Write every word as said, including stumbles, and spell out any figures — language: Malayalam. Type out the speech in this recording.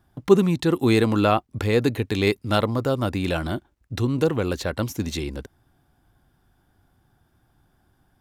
മുപ്പത് മീറ്റർ ഉയരമുള്ള ഭേദഘട്ടിലെ നർമ്മദ നദിയിലാണ് ധുന്ദർ വെള്ളച്ചാട്ടം സ്ഥിതി ചെയ്യുന്നത്.